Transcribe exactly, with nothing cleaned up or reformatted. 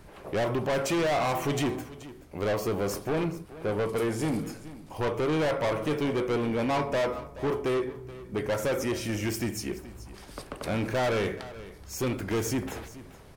Iar după aceea a fugit. Vreau să vă spun că vă prezint hotărârea parchetului de pe lângă Înalta Curte de Casație și Justiție, în care sunt găsit